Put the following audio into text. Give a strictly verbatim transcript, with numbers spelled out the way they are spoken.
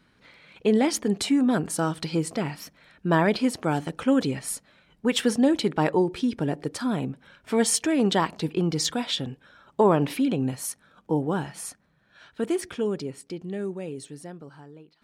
In less than two months after his death, married his brother Claudius, which was noted by all people at the time for a strange act of indiscretion, or unfeelingness, or worse. For this Claudius did no ways resemble her late